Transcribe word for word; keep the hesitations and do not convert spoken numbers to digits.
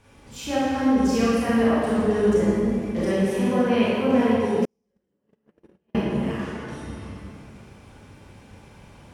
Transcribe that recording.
취약한 지역사회 업종들은 여전히 생활에